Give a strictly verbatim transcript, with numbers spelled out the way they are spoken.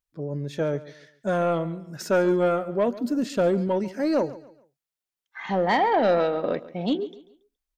on the show. Um, so uh, welcome to the show, Molly Hale. Hello, thank